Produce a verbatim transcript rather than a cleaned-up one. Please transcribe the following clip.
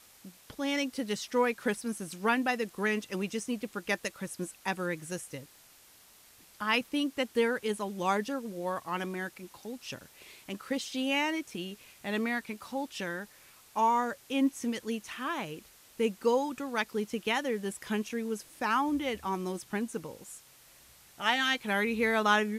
planning to destroy Christmas, is run by the Grinch, and we just need to forget that Christmas ever existed. I think that there is a larger war on American culture, and Christianity and American culture are intimately tied. They go directly together. This country was founded on those principles. I know I can already hear a lot of you,